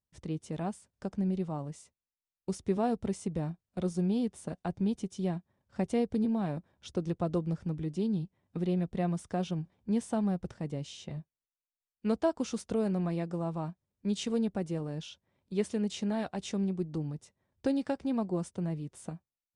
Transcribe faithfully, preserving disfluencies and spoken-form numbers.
В третий раз, как намеревалась. Успеваю про себя, разумеется, отметить я, хотя и понимаю, что для подобных наблюдений время, прямо скажем, не самое подходящее. Но так уж устроена моя голова, ничего не поделаешь, если начинаю о чем-нибудь думать, то никак не могу остановиться.